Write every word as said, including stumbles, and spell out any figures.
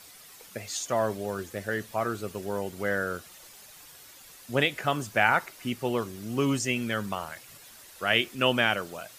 the Star Wars, the Harry Potters of the world, where when it comes back, people are losing their mind, right? No matter what.